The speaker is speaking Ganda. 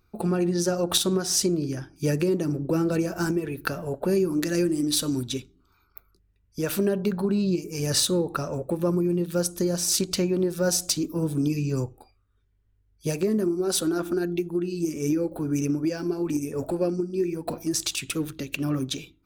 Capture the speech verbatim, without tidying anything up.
Okumaliriza okusoma siniya yagenda mu ggwanga lya America okweyongerayo n'emisomo gye. Yafuna diguli ye eyasooka okuva mu University ya City University of New York. Yagenda mu maaso n'afuna diguli ye ey'okubiri mu by'amawulire okuva mu New York Institute of Technology.